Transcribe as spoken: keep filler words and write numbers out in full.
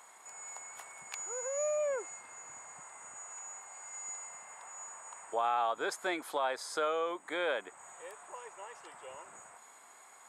Wow, this thing flies so good. It flies nicely, John.